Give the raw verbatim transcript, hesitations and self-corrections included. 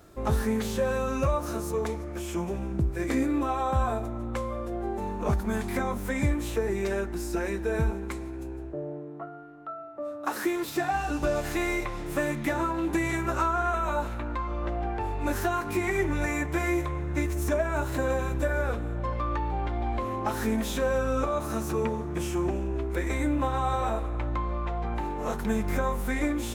אחים שלא חזרו בשום פעימה, רק מקווים שיהיה בסדר. אחים של בכי וגם דמעה, מחכים ליבי בקצה החדר. אחים שלא חזרו בשום פעימה, רק מקווים